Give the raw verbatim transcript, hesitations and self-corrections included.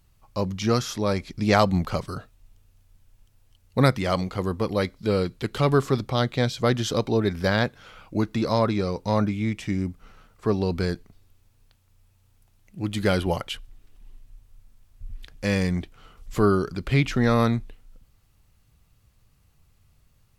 of just like the album cover. Well, not the album cover, but like the, the cover for the podcast. If I just uploaded that with the audio onto YouTube for a little bit, would you guys watch? And for the Patreon,